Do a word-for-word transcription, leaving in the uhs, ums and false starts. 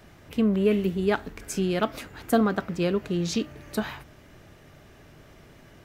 كميه اللي هي كثيره، وحتى المذاق ديالو كيجي تحفه.